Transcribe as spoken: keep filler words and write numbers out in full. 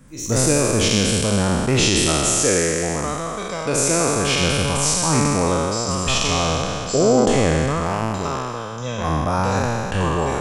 The selfishness of an ambitious and silly woman, the selfishness of a spiteful and selfish child, all tend from bad to worse.